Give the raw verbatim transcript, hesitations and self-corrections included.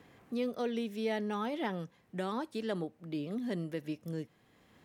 Nhưng Olivia nói rằng đó chỉ là một điển hình về việc người